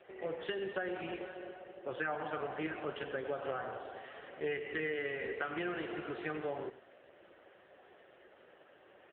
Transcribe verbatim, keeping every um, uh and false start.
ochenta y, o sea, vamos a cumplir ochenta y cuatro años. Este, también una institución con